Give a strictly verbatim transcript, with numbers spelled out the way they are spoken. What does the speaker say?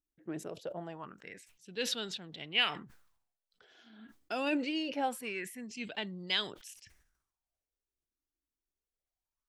myself to only one of these. So this one's from Danielle. O M G, Kelsey, since you've announced